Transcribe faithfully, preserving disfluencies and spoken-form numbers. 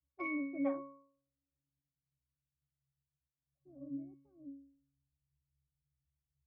嗯，是的。是，我觉得像